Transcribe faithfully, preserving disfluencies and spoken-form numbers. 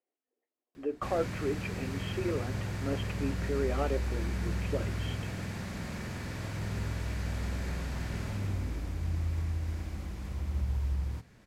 The cartridge and sealant must be periodically replaced.